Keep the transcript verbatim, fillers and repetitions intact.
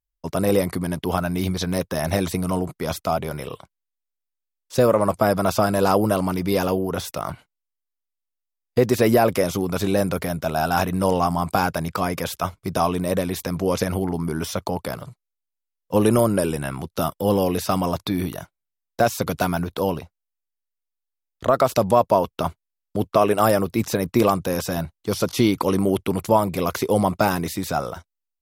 neljäkymmentätuhatta ihmisen eteen Helsingin Olympiastadionilla. Seuraavana päivänä sain elää unelmani vielä uudestaan. Heti sen jälkeen suuntasin lentokentälle ja lähdin nollaamaan päätäni kaikesta, mitä olin edellisten vuosien hullunmyllyssä kokenut. Olin onnellinen, mutta olo oli samalla tyhjä. Tässäkö tämä nyt oli? Rakastan vapautta, mutta olin ajanut itseni tilanteeseen, jossa Cheek oli muuttunut vankilaksi oman pääni sisällä.